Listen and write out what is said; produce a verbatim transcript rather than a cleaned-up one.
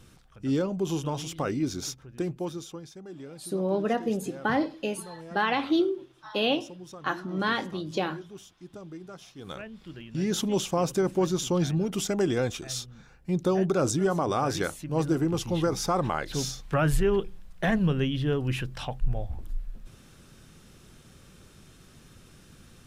E ambos os nossos países têm posições semelhantes. Su obra principal es Barahim e Ahmadiyya. E também da China. E isso nos faz ter posições muito semelhantes. Então, o Brasil e a Malásia, nós devemos conversar mais. So, Brazil and Malaysia, we should talk more.